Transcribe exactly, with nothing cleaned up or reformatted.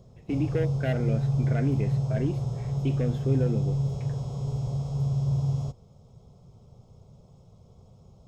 Cívico Carlos Ramírez París y Consuelo Lobo.